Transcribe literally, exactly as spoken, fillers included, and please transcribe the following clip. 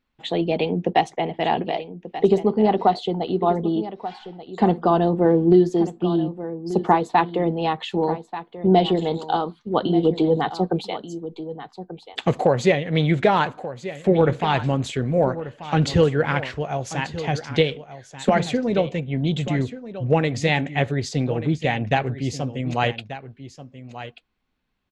actually getting the best benefit out of it. Because looking at a question that you've already kind of gone over loses the surprise factor and the actual measurement of what you would do in that circumstance. Of course, yeah. I mean, you've got of course, yeah, four to five months or more until your actual LSAT test date. So I certainly don't think you need to do one exam every single weekend. That would be something like that would be something like